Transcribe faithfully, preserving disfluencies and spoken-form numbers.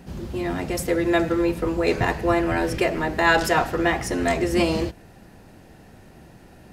You know, I guess they remember me from way back when, when I was getting my babs out for Maxim magazine.